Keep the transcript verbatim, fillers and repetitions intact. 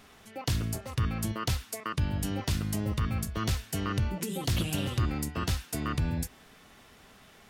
D K